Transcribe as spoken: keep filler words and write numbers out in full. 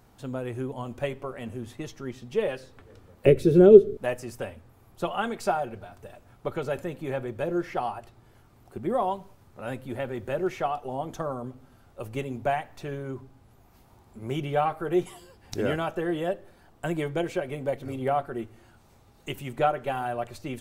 Somebody who on paper and whose history suggests X's and O's, that's his thing. So I'm excited about that because I think you have a better shot, could be wrong, but I think you have a better shot long term of getting back to mediocrity. And yeah. You're not there yet. I think you have a better shot at getting back to mediocrity if you've got a guy like a Steve